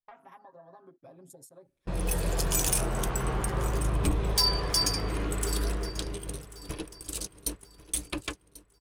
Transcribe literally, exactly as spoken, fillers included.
محمد رمضان بيبقى له مسلسلات